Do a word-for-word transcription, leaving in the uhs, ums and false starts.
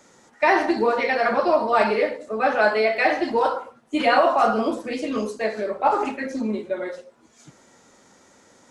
Каждый год, я когда работала в лагере, вожатой, я каждый год теряла по одному строительному степлеру. Папа прекратил мне их давать.